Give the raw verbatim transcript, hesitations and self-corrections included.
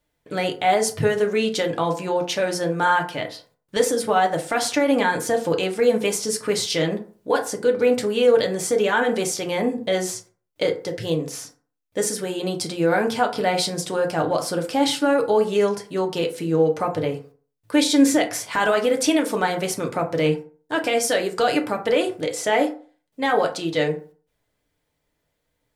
as per the region of your chosen market. This is why the frustrating answer for every investor's question, what's a good rental yield in the city I'm investing in, is it depends. This is where you need to do your own calculations to work out what sort of cash flow or yield you'll get for your property. Question six, how do I get a tenant for my investment property? Okay, so you've got your property, let's say. Now what do you do?